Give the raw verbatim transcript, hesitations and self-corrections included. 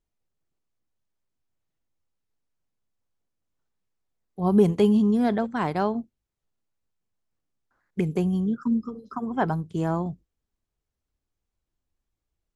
Ủa biển Tình hình như là đâu phải đâu. Biển Tình hình như không không không có phải bằng Kiều.